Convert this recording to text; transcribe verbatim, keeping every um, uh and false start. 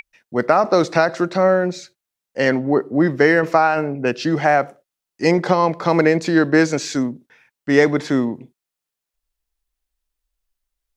Without those tax returns, and we're, we're verifying that you have income coming into your business to be able to